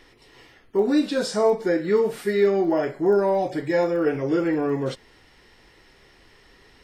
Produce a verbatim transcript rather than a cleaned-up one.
But we just hope that you'll feel like we're all together in the living room or